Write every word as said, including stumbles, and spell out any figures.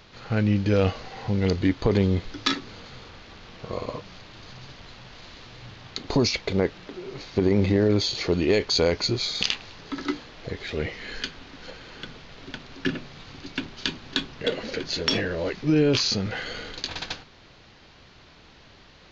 I need to, I'm going to be putting uh, push connect fitting here. This is for the X-axis. Actually, it fits in here like this, and